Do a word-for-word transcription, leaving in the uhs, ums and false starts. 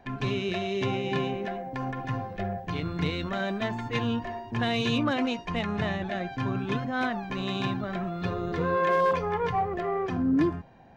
എന്റെ മനസ്സിൽ കൈമണി തെന്നലായി പുൽകാൻ നീ വന്നു.